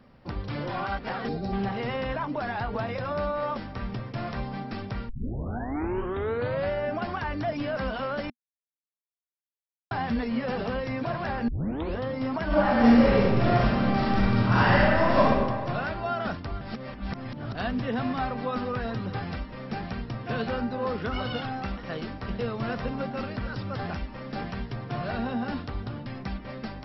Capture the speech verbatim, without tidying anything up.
عندهم أربعة نورين لازندرو شمسة هي وناس المدرسة أسفتح